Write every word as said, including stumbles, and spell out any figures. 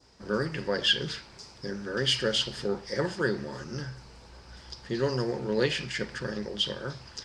very divisive. They're very stressful for everyone. If you don't know what relationship triangles are,